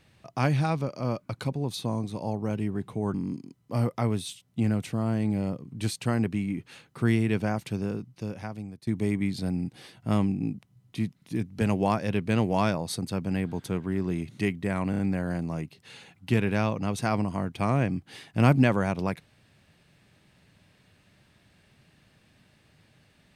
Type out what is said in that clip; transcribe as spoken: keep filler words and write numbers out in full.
I have a, a couple of songs already recorded. I, I was, you know, trying, uh, just trying to be creative after the, the having the two babies, and um, it been a while. It had been a while since I've been able to really dig down in there and like get it out. And I was having a hard time, and I've never had a, like